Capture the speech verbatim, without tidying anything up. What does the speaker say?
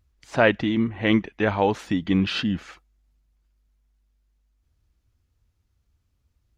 Seitdem hängt der Haussegen schief.